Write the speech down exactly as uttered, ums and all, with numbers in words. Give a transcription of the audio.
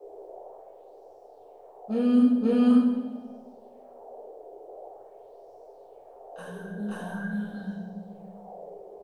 Hum, hum. Ah,